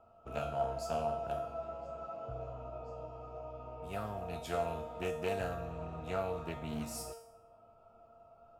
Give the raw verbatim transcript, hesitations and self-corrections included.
غمم آزادم. میان جاده دلم یاد بیست